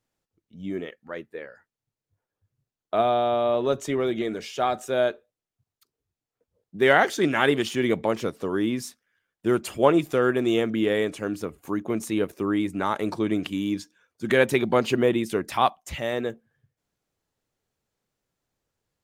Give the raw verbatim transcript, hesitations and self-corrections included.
unit right there. Uh, let's see where they're getting their shots at. They're actually not even shooting a bunch of threes. They're twenty-third in the N B A in terms of frequency of threes, not including Keeves. They're going to take a bunch of middies. They're top ten